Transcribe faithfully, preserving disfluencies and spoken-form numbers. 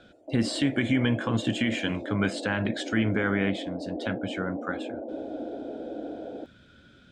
His superhuman constitution can withstand extreme variations in temperature and pressure.